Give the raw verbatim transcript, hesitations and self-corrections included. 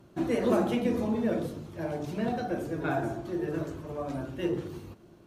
で、まあ、結局コンビ名はあの決めなかったですね、僕、はい、で、このままなって。